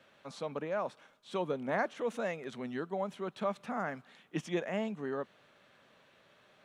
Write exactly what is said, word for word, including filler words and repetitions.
on somebody else. So the natural thing is when you're going through a tough time is to get angry or